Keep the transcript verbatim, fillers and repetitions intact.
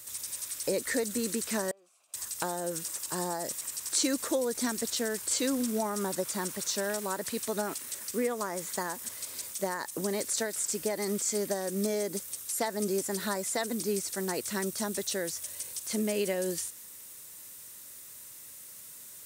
It could be because of uh, too cool a temperature, too warm of a temperature. A lot of people don't realize that, that when it starts to get into the mid seventies and high seventies for nighttime temperatures, tomatoes